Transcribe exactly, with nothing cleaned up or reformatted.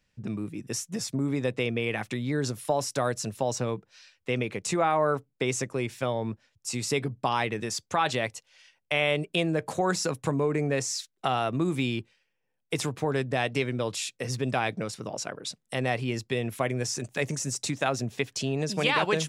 the movie. This this movie that they made after years of false starts and false hope. They make a two-hour, basically, film to say goodbye to this project. And in the course of promoting this uh, movie, it's reported that David Milch has been diagnosed with Alzheimer's and that he has been fighting this, I think, since two thousand fifteen is when yeah, he got which